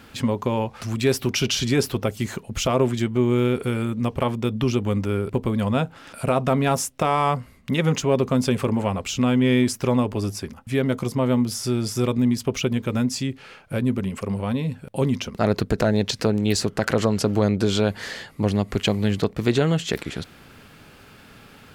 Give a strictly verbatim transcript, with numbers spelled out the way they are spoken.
Mieliśmy około dwudziestu czy trzydziestu takich obszarów, gdzie były naprawdę duże błędy popełnione. Rada Miasta nie wiem, czy była do końca informowana, przynajmniej strona opozycyjna. Wiem, jak rozmawiam z, z radnymi z poprzedniej kadencji, nie byli informowani o niczym. Ale to pytanie, czy to nie są tak rażące błędy, że można pociągnąć do odpowiedzialności jakiejś osoby?